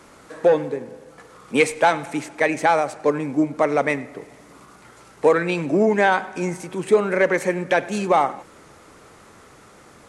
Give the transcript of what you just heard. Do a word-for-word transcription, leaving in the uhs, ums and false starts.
responden ni están fiscalizadas por ningún parlamento, por ninguna institución representativa